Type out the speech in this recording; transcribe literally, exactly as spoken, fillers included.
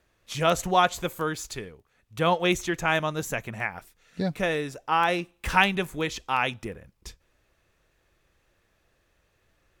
just watch the first two. Don't waste your time on the second half. Yeah. Because I kind of wish I didn't.